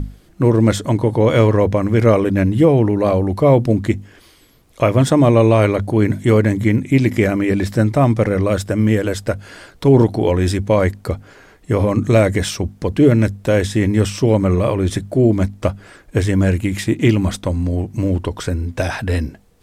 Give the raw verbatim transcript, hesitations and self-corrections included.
Nurmes on koko Euroopan virallinen joululaulukaupunki, aivan samalla lailla kuin joidenkin ilkeämielisten tamperelaisten mielestä Turku olisi paikka, johon lääkesuppo työnnettäisiin, jos Suomella olisi kuumetta esimerkiksi ilmastonmuutoksen tähden.